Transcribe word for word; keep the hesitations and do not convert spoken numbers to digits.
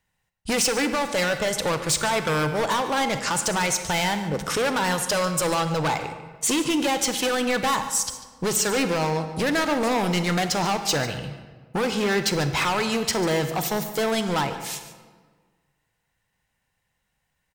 Your Cerebral therapist or prescriber will outline a customized plan with clear milestones along the way, so you can get to feeling your best. With Cerebral, you're not alone in your mental health journey. We're here to empower you to live a fulfilling life.